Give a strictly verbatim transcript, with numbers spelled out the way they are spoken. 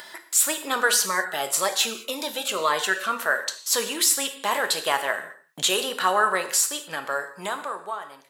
Sleep Number smart beds let you individualize your comfort, so you sleep better together. J D Power ranks Sleep Number number one in